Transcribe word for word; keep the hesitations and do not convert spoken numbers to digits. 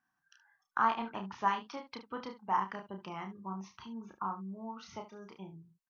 I am excited to put it back up again once things are more settled in.